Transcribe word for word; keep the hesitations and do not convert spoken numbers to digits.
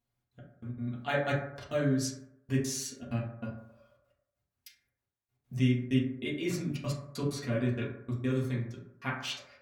um, I, I pose this, uh, the, the it isn't just source code, is it? The other thing that patched